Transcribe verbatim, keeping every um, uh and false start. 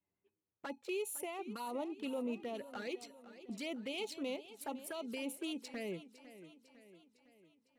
पच्चीस सौ बावन किलोमीटर अछि जे देश में सबसे बेसी छै।